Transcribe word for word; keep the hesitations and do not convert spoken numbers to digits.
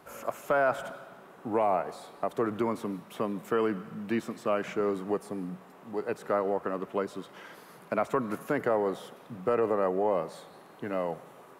a fast rise. I've started doing some, some fairly decent sized shows with some, with, at Skywalker and other places. And I started to think I was better than I was, you know,